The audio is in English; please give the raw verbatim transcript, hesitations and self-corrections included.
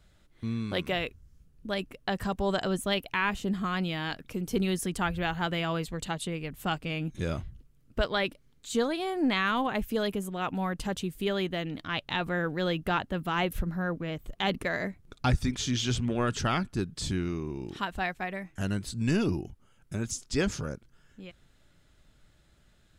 Mm. Like a like a couple that was like Ash and Hanya continuously talked about how they always were touching and fucking. Yeah. But like Jillian now I feel like is a lot more touchy-feely than I ever really got the vibe from her with Edgar. I think she's just more attracted to hot firefighter. And it's new and it's different. Yeah.